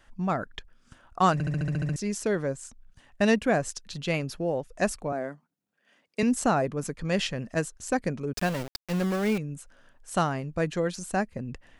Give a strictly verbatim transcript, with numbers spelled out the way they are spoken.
marked on service and addressed to James Wolfe, Esquire. Inside was a commission as second lieutenant in the Marines, signed by George the Second